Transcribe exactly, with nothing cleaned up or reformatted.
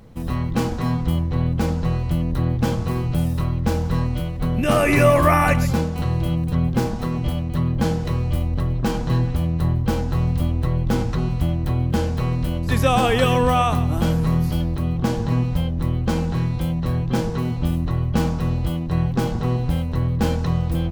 Know your rights. These are your rights.